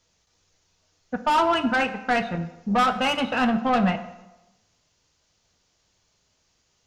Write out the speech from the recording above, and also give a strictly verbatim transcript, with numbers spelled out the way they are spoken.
The following Great Depression brought Danish unemployment